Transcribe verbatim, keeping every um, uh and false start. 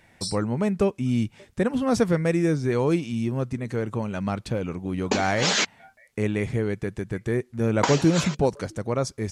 por el momento. Y tenemos unas efemérides de hoy y una tiene que ver con la marcha del orgullo gay L G B T T T, de la cual tuvimos un podcast, ¿te acuerdas?